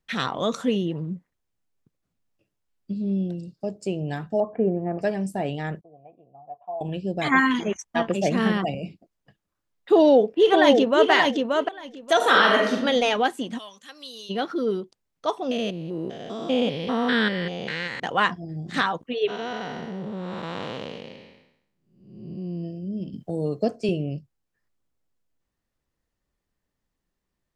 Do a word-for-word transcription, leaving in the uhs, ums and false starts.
ขาวก็ครีมอืมก็จริงนะเพราะว่าครีมยังไงมันก็ยังใส่งานอื่นได้อีกเนาะแต่ทองนี่คือแบบใช่ใช่เอาไปใส่ใช่งานไหนถูกพี่ก็ถูเลยกคิดว่าพี่ก็แบบเลยคิดว่าแบบเจ้าสาวอาจจะคิดมันแล้วว่าสีทองถ้ามีก็คือ ก็คงอยู่แต่ว่าอืมขาวครีมอืมเออก็จริง